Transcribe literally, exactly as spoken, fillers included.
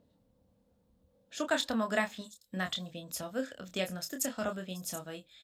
Szukasz tomografii naczyń wieńcowych w diagnostyce choroby wieńcowej